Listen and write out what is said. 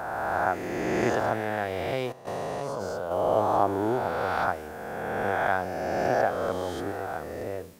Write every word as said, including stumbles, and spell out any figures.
การที่จะดำรงชีวิต